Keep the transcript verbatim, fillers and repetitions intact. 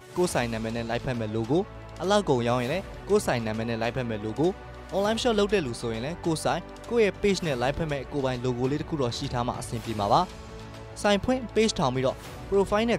ကိုယ်ဆိုင်နာမည်နဲ့လိုက်ဖက်မဲ့ logo အလောက်ကုန်ရောင်းရင်လည်းကိုယ်ဆိုင်နာမည်နဲ့လိုက်ဖက်မဲ့ logo online shop လုပ်တဲ့လူဆိုရင်လည်းကိုယ်ဆိုင်ကိုယ့်ရဲ့ page နဲ့လိုက်ဖက်မဲ့ကိုယ်ပိုင် logo လေးတစ်ခုတော့ရှိထားမှအဆင်ပြေမှာပါဆိုင်ဖွင့် page ထောင်ပြီးတော့ profile နဲ့